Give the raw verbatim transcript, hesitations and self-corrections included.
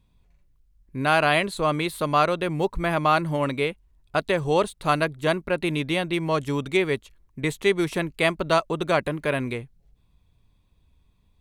ਨਾਰਾਇਣਸਵਾਮੀ ਸਮਾਰੋਹ ਦੇ ਮੁੱਖ ਮਹਿਮਾਨ ਹੋਣਗੇ ਅਤੇ ਹੋਰ ਸਥਾਨਕ ਜਨ ਪ੍ਰਤੀਨਿਧੀਆਂ ਦੀ ਮੌਜੂਦਗੀ ਵਿੱਚ ਡਿਸਟ੍ਰੀਬਿਊਸ਼ਨ ਕੈਂਪ ਦਾ ਉਦਘਾਟਨ ਕਰਨਗੇ।